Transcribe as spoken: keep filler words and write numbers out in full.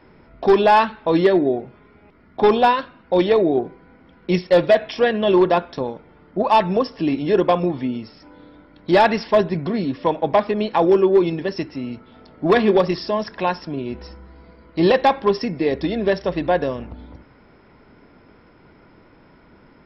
Kola Oyewo. Kola Oyewo is a veteran Nollywood actor who acted mostly in Yoruba movies. He had his first degree from Obafemi Awolowo University, where he was his son's classmate. He later proceeded to University of Ibadan